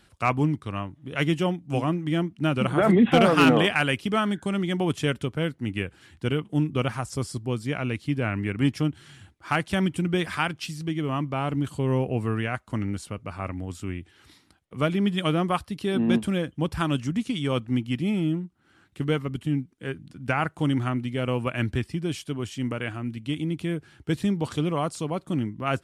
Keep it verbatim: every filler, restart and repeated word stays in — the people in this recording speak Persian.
قبول میکنم. اگه جام واقعا میگم نداره حرف داره حمله الکی به هم میکنه، میگم بابا چرت و پرت میگه، داره اون داره حساس بازی الکی در میاره. ببین چون هر کی میتونه به هر چیزی بگه به من بر میخوره و اوور ریاکت کنه نسبت به هر موضوعی. ولی میدونی آدم وقتی که ام. بتونه ما تناجوری که یاد میگیریم که بتونیم درک کنیم همدیگه رو و امپاتی داشته باشیم برای همدیگه، اینی که بتونیم با خیلی راحت صحبت کنیم و از